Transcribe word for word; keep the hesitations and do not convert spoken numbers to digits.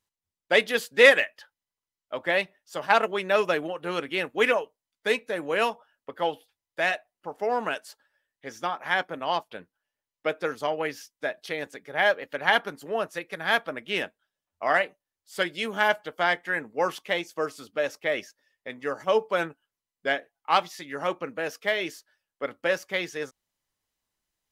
They just did it. Okay. So how do we know they won't do it again? We don't think they will because that performance has not happened often, but there's always that chance it could happen. If it happens once, it can happen again. All right. So you have to factor in worst case versus best case. And you're hoping that obviously you're hoping best case, but if best case is